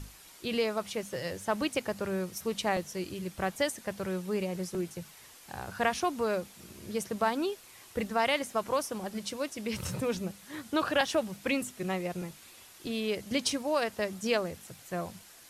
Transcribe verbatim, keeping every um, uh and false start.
Или вообще события, которые случаются, или процессы, которые вы реализуете, хорошо бы, если бы они предварялись вопросом, а для чего тебе это нужно? Ну, хорошо бы, в принципе, наверное. И для чего это делается в целом?